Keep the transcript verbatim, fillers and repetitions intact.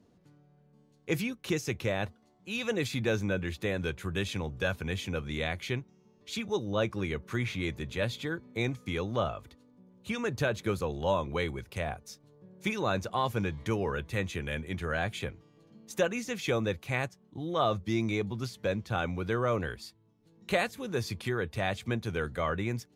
If you kiss a cat, even if she doesn't understand the traditional definition of the action, she will likely appreciate the gesture and feel loved. Human touch goes a long way with cats. Felines often adore attention and interaction. Studies have shown that cats love being able to spend time with their owners. Cats with a secure attachment to their guardians